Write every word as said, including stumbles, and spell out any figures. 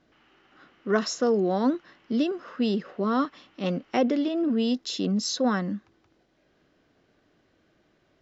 Russel Wong Lim Hwee Hua and Adelene Wee Chin Suan